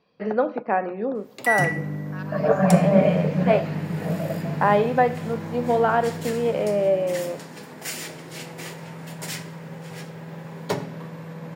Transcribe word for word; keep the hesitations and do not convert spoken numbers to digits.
eles não ficarem juntos, sabe? É, é, aí vai no desenrolar assim, é...